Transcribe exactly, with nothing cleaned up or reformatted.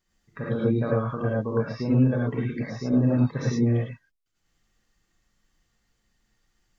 católica bajo la advocación de la purificación de Nuestra Señora.